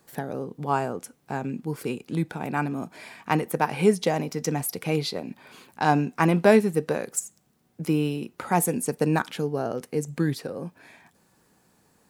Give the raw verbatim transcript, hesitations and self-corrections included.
feral, wild, um, wolfy, lupine animal, and it's about his journey to domestication. Um, and in both of the books, the presence of the natural world is brutal.